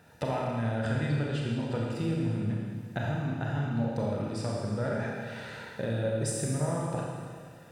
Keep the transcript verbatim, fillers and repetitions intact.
طبعا خلينا نبلش بالنقطة اللي كتير مهمة، أهم أهم نقطة اللي صارت امبارح، استمرار